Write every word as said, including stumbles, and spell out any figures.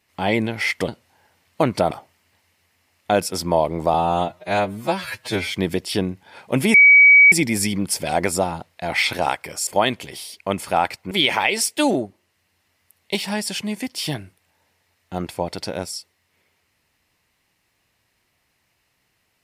Eine Stunde. Und dann, als es Morgen war, erwachte Schneewittchen, und wie sie die sieben Zwerge sah, erschrak es freundlich und fragten: »Wie heißt du?« »Ich heiße Schneewittchen«, antwortete es.